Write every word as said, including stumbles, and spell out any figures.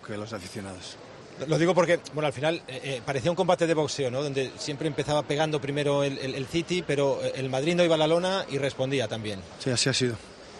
que los aficionados. Lo digo porque, bueno, al final eh, parecía un combate de boxeo, ¿no? Donde siempre empezaba pegando primero el, el, el City, pero el Madrid no iba a la lona y respondía también. Sí, así ha sido.